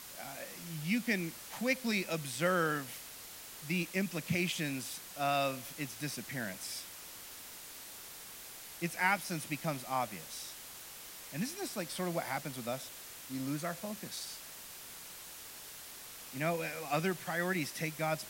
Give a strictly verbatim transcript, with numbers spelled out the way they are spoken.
uh, you can quickly observe the implications of its disappearance. Its absence becomes obvious. And isn't this like sort of what happens with us? We lose our focus. You know, other priorities take God's